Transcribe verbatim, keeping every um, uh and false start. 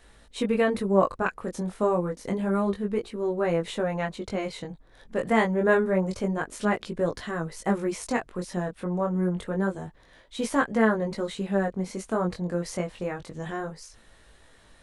She began to walk backwards and forwards in her old habitual way of showing agitation, but then, remembering that in that slightly built house every step was heard from one room to another, she sat down until she heard Missus Thornton go safely out of the house.